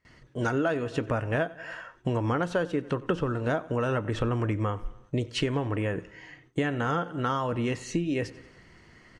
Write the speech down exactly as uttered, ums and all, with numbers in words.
நல்லா யோசிச்சு பாருங்கள். உங்கள் மனசாட்சியை தொட்டு சொல்லுங்கள், உங்களால் அப்படி சொல்ல முடியுமா? நிச்சயமாக முடியாது. ஏன்னா நான் ஒரு எஸ்சி எஸ்